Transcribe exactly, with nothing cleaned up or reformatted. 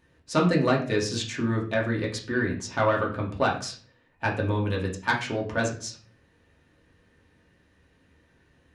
Something like this is true of every experience, however complex, at the moment of its actual presence.